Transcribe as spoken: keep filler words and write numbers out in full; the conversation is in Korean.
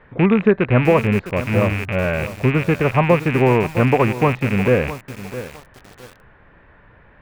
골든스테이트 덴버가 재밌을 것 같아요. 네, 골든스테이트가 삼 번 시드고 덴버가 육 번 시드인데